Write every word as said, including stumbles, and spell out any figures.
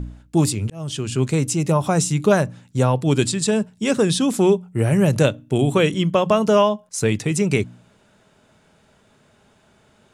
不仅让叔叔可以戒掉坏习惯，腰部的支撑也很舒服，软软的，不会硬邦邦的哦，所以推荐给